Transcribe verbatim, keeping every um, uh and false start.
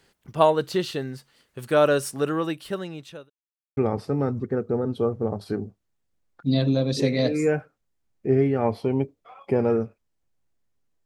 politicians have got us literally killing each other. في العاصمة هديك أنا كمان سؤال في العاصمة. يلا يا باشا إيه جاهز. هي إيه هي عاصمة كندا؟